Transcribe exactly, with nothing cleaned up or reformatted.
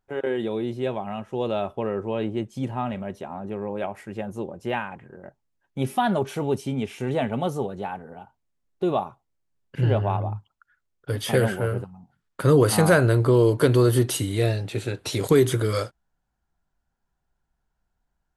是有一些网上说的，或者说一些鸡汤里面讲的，就是我要实现自我价值。你饭都吃不起，你实现什么自我价值啊？对吧？是这话吧？嗯，对，反正我是确实，这么可能我现在啊。能够更多的去体验，就是体会这个